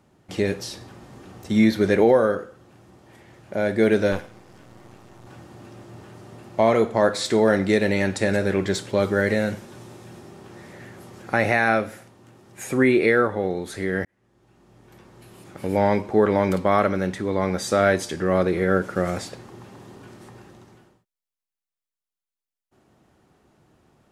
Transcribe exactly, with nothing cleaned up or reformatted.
kits to use with it, or uh, go to the auto parts store and get an antenna that'll just plug right in. I have three air holes here, a long port along the bottom and then two along the sides to draw the air across.